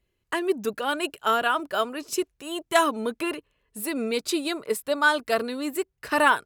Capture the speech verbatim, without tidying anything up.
امہ دکانٕکۍ آرام کمرٕ چھ تیٖتیٛاہ مٔکٕرۍ ز مےٚ چھ یم استعمال کرنہٕ وز کھران۔